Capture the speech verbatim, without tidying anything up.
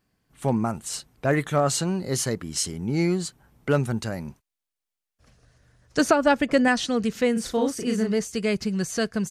For months, Barry Clarson, S A B C News, Bloemfontein. The South African National Defence Force is investigating the circumstances